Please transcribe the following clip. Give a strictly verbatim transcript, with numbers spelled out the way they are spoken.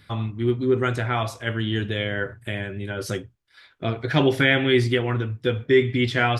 Um, we would we would rent a house every year there, and you know it's like a, a couple families. You get one of the the big beach houses.